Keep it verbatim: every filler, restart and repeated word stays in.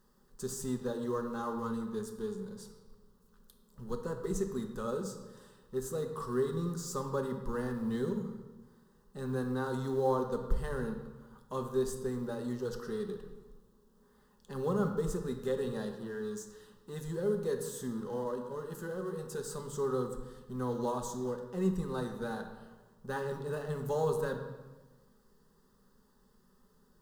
to see that you are now running this business. What that basically does, it's like creating somebody brand new, and then now you are the parent of this thing that you just created. And what I'm basically getting at here is, if you ever get sued, or or if you're ever into some sort of, you know, lawsuit or anything like that, that that involves that